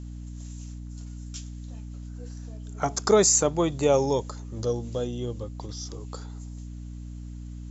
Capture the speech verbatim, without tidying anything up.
открой с собой диалог долбоеба кусок